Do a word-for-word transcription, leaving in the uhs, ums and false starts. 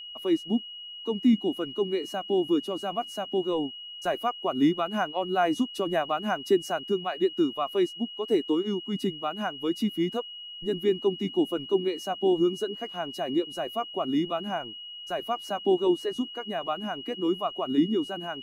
Facebook. Công ty cổ phần công nghệ Sapo vừa cho ra mắt Sapo Go, giải pháp quản lý bán hàng online giúp cho nhà bán hàng trên sàn thương mại điện tử và Facebook có thể tối ưu quy trình bán hàng với chi phí thấp. Nhân viên công ty cổ phần công nghệ Sapo hướng dẫn khách hàng trải nghiệm giải pháp quản lý bán hàng. Giải pháp Sapo Go sẽ giúp các nhà bán hàng kết nối và quản lý nhiều gian hàng